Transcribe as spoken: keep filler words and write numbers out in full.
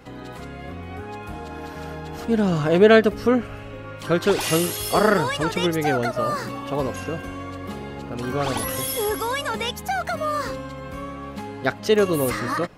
이라 에메랄드 풀 결체 전 아르르 정체불명의 원서 저건 없고요. 그다음에 이거 하나 넣고 약재료도 넣을 수 있어?